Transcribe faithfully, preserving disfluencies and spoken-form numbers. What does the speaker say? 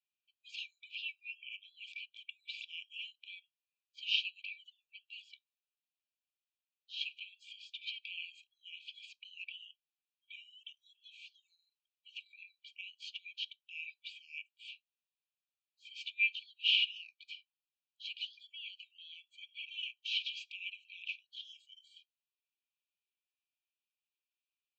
was hard of hearing and always kept the door slightly open, so she would hear the morning buzzer. She found Sister Tadea's lifeless body, nude on the floor, with her arms outstretched by her sides. Sister Angela was shocked. She called in the other nuns, and they thought she just died of natural causes.